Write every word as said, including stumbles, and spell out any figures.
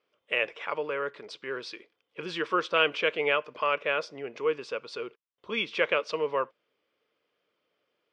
and Cavalera Conspiracy. If this is your first time checking out the podcast and you enjoyed this episode, please check out some of our